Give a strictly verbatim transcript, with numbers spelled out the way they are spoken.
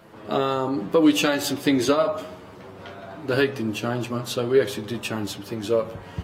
Um, but we changed some things up. The heat didn't change much, so we actually did change some things up.